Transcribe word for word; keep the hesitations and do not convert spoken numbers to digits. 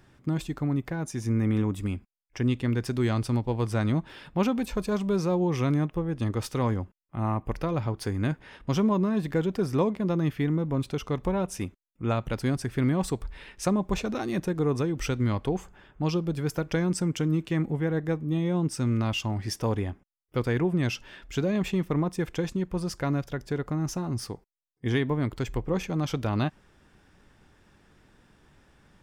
umiejętności komunikacji z innymi ludźmi. Czynnikiem decydującym o powodzeniu może być chociażby założenie odpowiedniego stroju. A w portalach aukcyjnych możemy odnaleźć gadżety z logiem danej firmy bądź też korporacji. Dla pracujących w firmie osób samo posiadanie tego rodzaju przedmiotów może być wystarczającym czynnikiem uwiarygadniającym naszą historię. Tutaj również przydają się informacje wcześniej pozyskane w trakcie rekonesansu. Jeżeli bowiem ktoś poprosi o nasze dane,